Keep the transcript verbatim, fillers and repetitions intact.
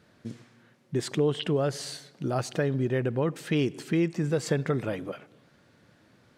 disclosed to us last time we read about faith. Faith is the central driver.